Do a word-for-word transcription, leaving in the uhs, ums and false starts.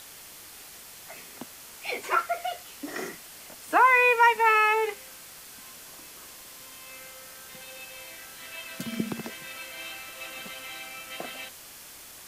Sorry, my bad.